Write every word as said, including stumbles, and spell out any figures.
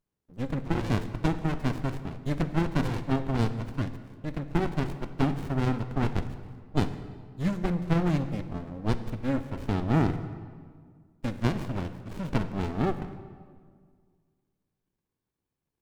You can purchase footwear consistent. You can purchase local at the street. You can purchase the don't surround the purpose. Look, you've been telling people what to do for so long. Eventually, this is going to blow over.